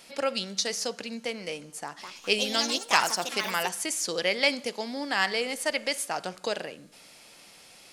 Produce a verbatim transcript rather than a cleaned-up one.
provincia e soprintendenza ed in ogni caso, afferma l'assessore, l'ente comunale ne sarebbe stato al corrente.